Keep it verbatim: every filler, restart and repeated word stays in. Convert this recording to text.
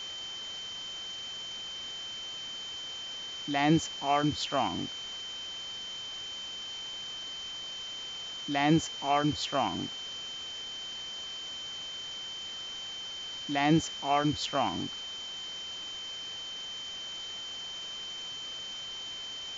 Lance Armstrong. Lance Armstrong. Lance Armstrong.